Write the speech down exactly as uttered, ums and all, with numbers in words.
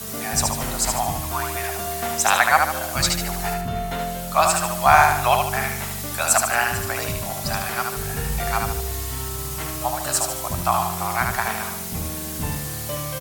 ส่งผลต่อสมองด้วยนะครับสารระงับผมก็เช่นเดียวกันก็สรุปว่าลดนะเครื่องสำอางไปผมสารระงับนะครับเพราะมันจะส่งผลต่อต่อร่างกายเรา